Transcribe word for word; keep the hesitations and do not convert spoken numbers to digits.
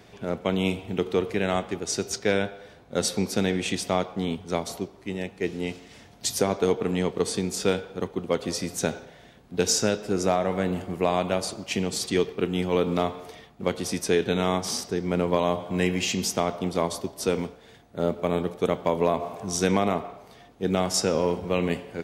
paní doktorky Renáty Vesecké z funkce nejvyšší státní zástupkyně ke dni třicátého prvního prosince roku dva tisíce deset. Zároveň vláda s účinností od prvního ledna dva tisíce jedenáct jmenovala nejvyšším státním zástupcem pana doktora Pavla Zemana. Jedná se o velmi